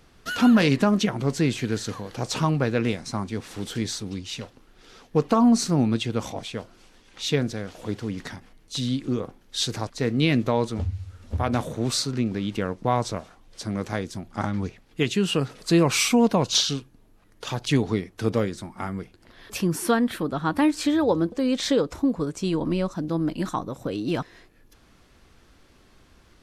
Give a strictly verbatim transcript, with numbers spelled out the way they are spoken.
他每当讲到这一句的时候，他苍白的脸上就浮出一丝微笑。我当时我们觉得好笑，现在回头一看，饥饿是他在念叨中把那胡司令的一点瓜子儿成了他一种安慰。也就是说，只要说到吃，他就会得到一种安慰。挺酸楚的哈，但是其实我们对于吃有痛苦的记忆，我们也有很多美好的回忆啊。